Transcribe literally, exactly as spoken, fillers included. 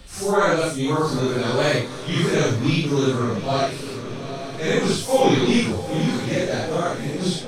Before I left New York to live in L A, you could have weed delivered on a bike. And it was fully legal. You could get that done. It was